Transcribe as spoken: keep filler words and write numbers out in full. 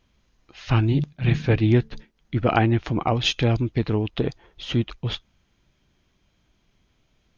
Fanny referiert über eine vom Aussterben bedrohte Südostasiatische